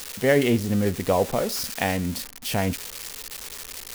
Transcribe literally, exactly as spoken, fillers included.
Very easy to move the goalposts and change.